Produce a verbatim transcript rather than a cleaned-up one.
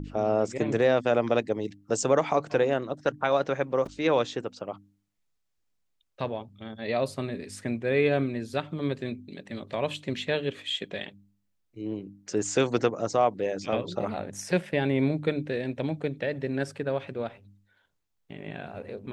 جامد. فاسكندريه فعلا بلد جميله، بس بروح اكتر، يعني اكتر حاجه وقت بحب اروح فيه هو الشتاء بصراحه. طبعا آه، هي اصلا اسكندريه من الزحمه ما تم- ما تم- ما تعرفش تمشيها غير في الشتاء يعني. مم. الصيف بتبقى صعب، يعني صعب لا بصراحه. لا، الصيف يعني ممكن ت... انت ممكن تعد الناس كده واحد واحد يعني.